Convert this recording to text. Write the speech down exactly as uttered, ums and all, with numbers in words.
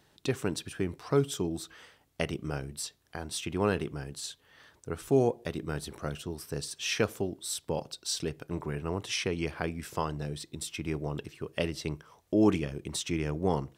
difference between Pro Tools edit modes and Studio One edit modes. There are four edit modes in Pro Tools. There's Shuffle, Spot, Slip and Grid, and I want to show you how you find those in Studio One if you're editing audio in Studio One.